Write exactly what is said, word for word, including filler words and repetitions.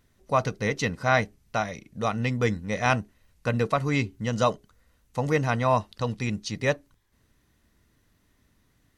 Qua thực tế triển khai tại đoạn Ninh Bình, Nghệ An, cần được phát huy, nhân rộng. Phóng viên Hà Nho thông tin chi tiết.